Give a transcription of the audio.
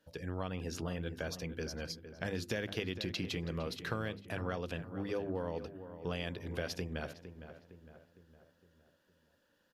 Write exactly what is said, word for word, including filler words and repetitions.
in running his land investing business and is dedicated to teaching the most current and relevant real-world land investing method.